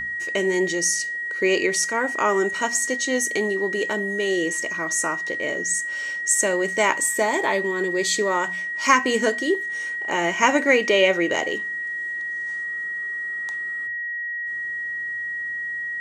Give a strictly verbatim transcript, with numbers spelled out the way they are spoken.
and then just create your scarf all in puff stitches, and you will be amazed at how soft it is. So with that said, I want to wish you all happy hooking. Uh, have a great day, everybody.